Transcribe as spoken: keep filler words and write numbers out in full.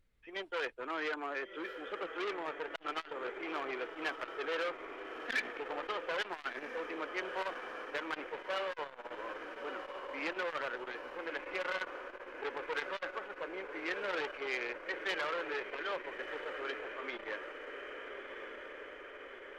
Cimiento de esto, ¿no? Digamos, nosotros estuvimos acercándonos a los vecinos y vecinas parceleros que, como todos sabemos, en este último tiempo se han manifestado, bueno, pidiendo la regularización de las tierras, pero por sobre todas las cosas también pidiendo de que cese la orden de desalojo que se usa sobre estas familias.